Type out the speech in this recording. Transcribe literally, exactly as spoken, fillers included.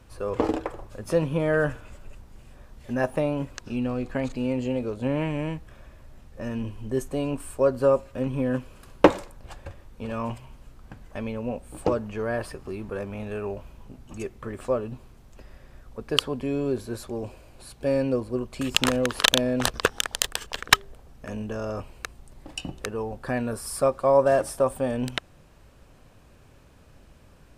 So it's in here, and that thing, you know, you crank the engine, it goes, mm-hmm, and this thing floods up in here. You know, I mean, it won't flood drastically, but I mean, it'll get pretty flooded. What this will do is this will spin, those little teeth in there will spin, and uh, it'll kind of suck all that stuff in.